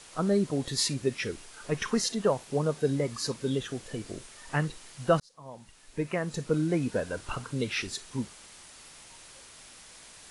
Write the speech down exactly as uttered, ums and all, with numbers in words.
Unable to see the joke, I twisted off one of the legs of the little table, and, thus armed, began to belabour the pugnacious brute.